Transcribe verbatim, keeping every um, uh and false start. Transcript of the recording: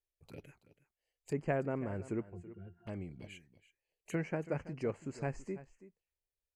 دادم. فکر کردم منظور پادگان همین باشه. چون شاید وقتی جاسوس هستید